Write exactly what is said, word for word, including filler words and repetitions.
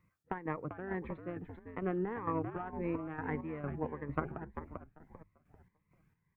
find out what they're interested in, and then now broadening that idea of what we're going to talk about.